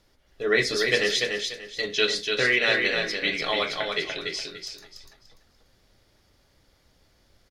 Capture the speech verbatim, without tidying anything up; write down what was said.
The race was finished, finished in just, just thirty-nine minutes, beating all expectations.